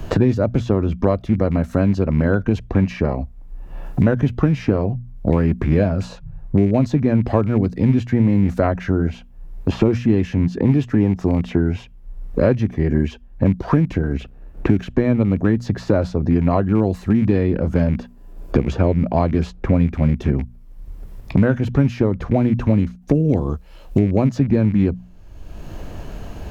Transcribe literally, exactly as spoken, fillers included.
Today's episode is brought to you by my friends at America's Print Show. America's Print Show, or A P S, will once again partner with industry manufacturers, associations, industry influencers, educators, and printers to expand on the great success of the inaugural three-day event that was held in August twenty twenty-two. America's Print Show twenty twenty-four will once again be a